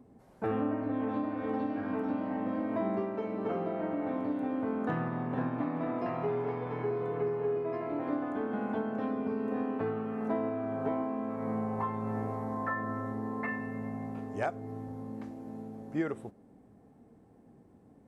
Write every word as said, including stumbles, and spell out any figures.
Yep. Beautiful.